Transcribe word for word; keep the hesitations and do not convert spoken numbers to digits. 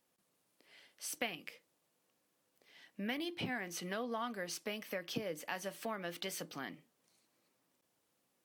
Spank. Many parents no longer spank their kids as a form of discipline.